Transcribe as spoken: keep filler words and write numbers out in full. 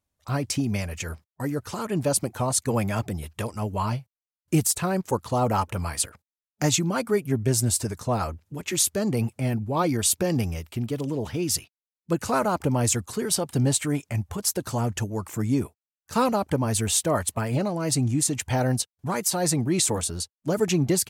I T manager, are your cloud investment costs going up and you don't know why? It's time for Cloud Optimizer. As you migrate your business to the cloud, what you're spending and why you're spending it can get a little hazy. But Cloud Optimizer clears up the mystery and puts the cloud to work for you. Cloud Optimizer starts by analyzing usage patterns, right-sizing resources, leveraging discounts